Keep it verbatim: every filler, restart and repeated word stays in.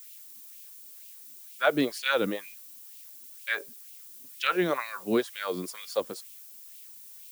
that being said, I mean, at, judging on our voicemails and some of the stuff